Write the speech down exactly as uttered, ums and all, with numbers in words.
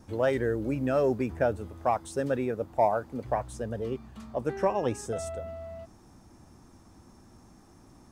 Later, we know because of the proximity of the park and the proximity of the trolley system.